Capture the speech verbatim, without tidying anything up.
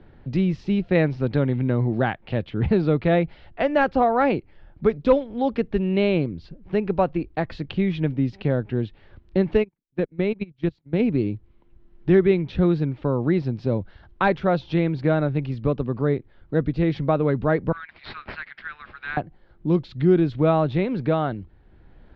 D C fans that don't even know who Ratcatcher is, okay? And that's alright. But don't look at the names. Think about the execution of these characters and think that maybe, just maybe, they're being chosen for a reason. So, I trust James Gunn. I think he's built up a great reputation. By the way, Brightburn, if you saw the second trailer for that, looks good as well. James Gunn